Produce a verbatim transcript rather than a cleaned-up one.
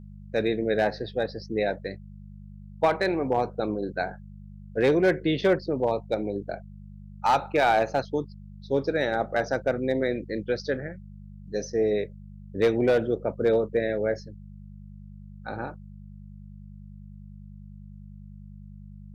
शरीर में रैशेस वैशेस ले आते हैं। कॉटन में बहुत कम मिलता है, रेगुलर टी शर्ट्स में बहुत कम मिलता है। आप क्या ऐसा सोच सोच रहे हैं, आप ऐसा करने में इंटरेस्टेड हैं जैसे रेगुलर जो कपड़े होते हैं वैसे? हाँ।